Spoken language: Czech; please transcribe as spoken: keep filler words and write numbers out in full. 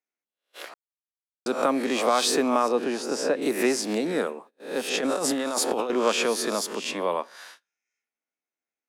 Zeptám, když váš syn má za to, že jste se i vy změnil, v čem ta změna z pohledu vašeho syna spočívala?